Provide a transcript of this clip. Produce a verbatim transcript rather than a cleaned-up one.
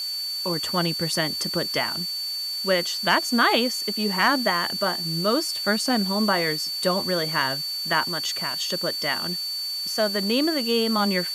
or twenty percent to put down. Which, that's nice if you have that, but most first-time homebuyers don't really have that much cash to put down. So the name of the game on your